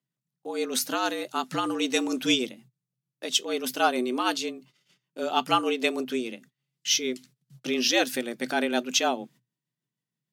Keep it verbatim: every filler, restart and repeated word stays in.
o ilustrare a planului de mântuire. Deci o ilustrare în imagini a planului de mântuire. Și prin jertfele pe care le aduceau